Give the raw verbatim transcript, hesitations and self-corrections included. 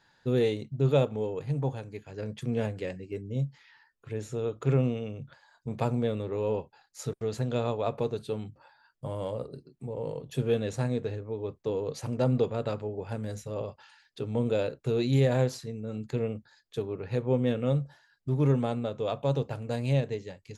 너의 너가 뭐 행복한 게 가장 중요한 게 아니겠니? 그래서 그런 방면으로 서로 생각하고 아빠도 좀 어 뭐 주변에 상의도 해보고 또 상담도 받아보고 하면서 좀 뭔가 더 이해할 수 있는 그런 쪽으로 해보면은 누구를 만나도 아빠도 당당해야 되지 않겠습니까?